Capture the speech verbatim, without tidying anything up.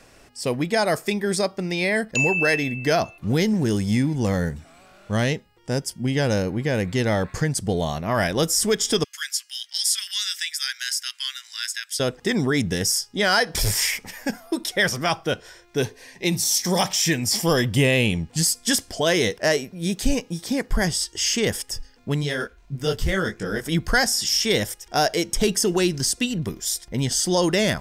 So we got our fingers up in the air and we're ready to go. When will you learn? Right? That's, we gotta, we gotta get our principal on. All right, let's switch to the principal. Also, one of the things that I messed up on in the last episode, didn't read this. Yeah, I, pff, who cares about the, the instructions for a game? Just, just play it. Uh, you can't, you can't press shift when you're the character. If you press shift, uh, it takes away the speed boost and you slow down.